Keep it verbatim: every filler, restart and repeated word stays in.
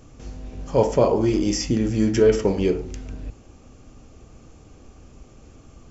How Far away IS Hillview Drive from here